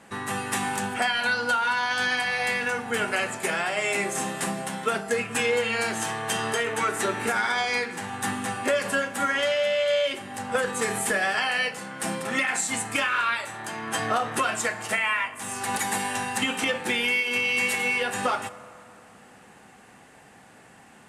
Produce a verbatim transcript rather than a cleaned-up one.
Had a line of real nice guys, but the years, they weren't so kind. It's a great, but inside, now she's got a bunch of cats. You can be a fuck